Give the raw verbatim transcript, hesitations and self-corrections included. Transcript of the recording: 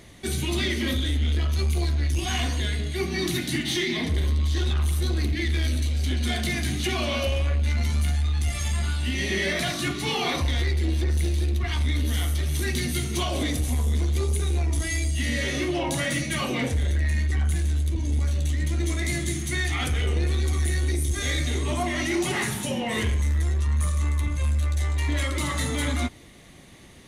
Believe it. Now, the boys be black. Okay. Your music too cheap. Okay. You're not silly either. Sit back and enjoy. Yeah, that's your boy. Okay. We musicians and rappers, singers and poets, producing the ring. Yeah, you already know it. Man, rapping is cool, but you really wanna hear me spit? I do. You really wanna hear me spit? They do. Oh, okay, you asked for it. Yeah, Marcus, ladies and